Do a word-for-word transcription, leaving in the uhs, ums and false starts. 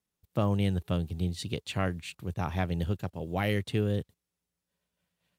phone in, the phone continues to get charged without having to hook up a wire to it.